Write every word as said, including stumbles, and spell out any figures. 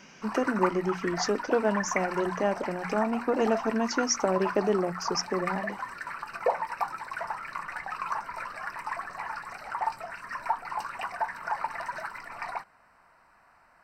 All'interno dell'edificio trovano sede il teatro anatomico e la farmacia storica dell'ex ospedale.